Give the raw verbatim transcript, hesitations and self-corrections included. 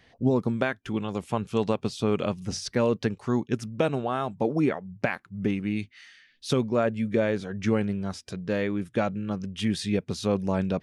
Welcome back to another fun-filled episode of The Skeleton Crew. It's been a while, but we are back, baby. So glad you guys are joining us today. We've got another juicy episode lined up